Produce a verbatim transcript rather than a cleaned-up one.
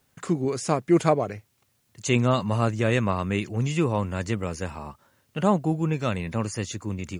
ခုကိုအစပြောထားပါတယ်။တစ်ချိန်ကမဟာသီယာရဲ့မဟာမိတ်ဝန်ကြီးချုပ်ဟောင်းနာဂျစ်ဘရာဇက်ဟာ၂၀၀၉ခုနှစ်ကနေ၂၀၁၈ခုနှစ်ထိ